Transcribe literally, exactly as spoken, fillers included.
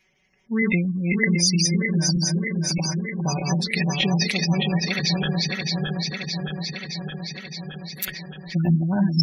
Reading you can see the